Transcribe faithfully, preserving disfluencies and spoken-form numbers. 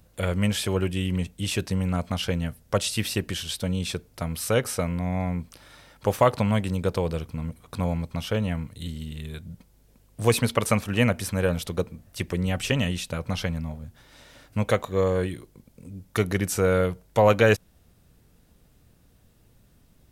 меньше всего люди ищут именно отношения. Почти все пишут, что не ищут там секса, но по факту многие не готовы даже к, нам, к новым отношениям. И восемьдесят процентов людей написано реально, что типа не общение, а ищут отношения новые. Ну, как, как говорится, полагаясь